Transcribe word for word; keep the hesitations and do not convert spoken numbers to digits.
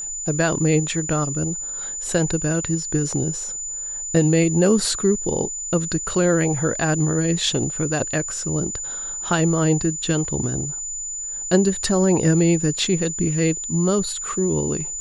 about Major Dobbin sent about his business, and made no scruple of declaring her admiration for that excellent, high-minded gentleman, and of telling Emmy that she had behaved most cruelly